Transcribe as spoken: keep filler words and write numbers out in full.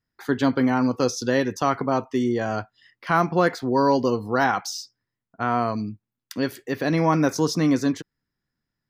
for jumping on with us today to talk about the uh, complex world of wraps. Um, if if anyone that's listening is interested